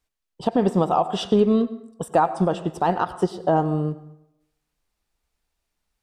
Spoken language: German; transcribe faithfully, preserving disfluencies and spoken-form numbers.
Ich habe mir ein bisschen was aufgeschrieben. Es gab zum Beispiel zweiundachtzig ähm,